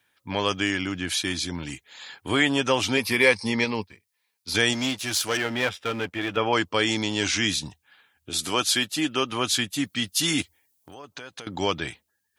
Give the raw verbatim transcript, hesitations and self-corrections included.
молодые люди всей земли. Вы не должны терять ни минуты. Займите свое место на передовой по имени жизнь. С двадцати до двадцати пяти — вот это годы.